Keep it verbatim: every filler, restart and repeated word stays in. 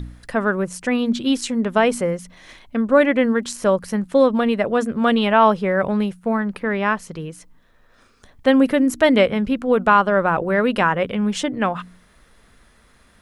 covered with strange Eastern devices, embroidered in rich silks, and full of money that wasn't money at all here, only foreign curiosities. Then we couldn't spend it, and people would bother about where we got it, and we shouldn't know